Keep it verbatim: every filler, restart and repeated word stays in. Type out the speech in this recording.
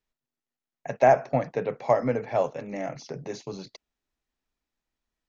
At that point the Department of Health announced that this was a